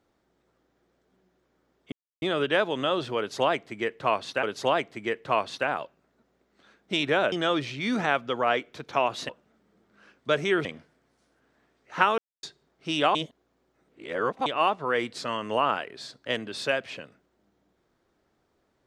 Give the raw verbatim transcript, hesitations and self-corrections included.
You know, the devil knows what it's like to get tossed out. What it's like to get tossed out. He does. He knows you have the right to toss him. But here's the thing. How does he operate? He operates on lies and deception.